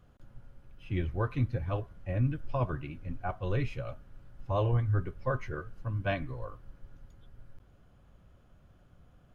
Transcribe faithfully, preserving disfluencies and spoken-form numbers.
She is working to help end poverty in Appalachia following her departure from Bangor.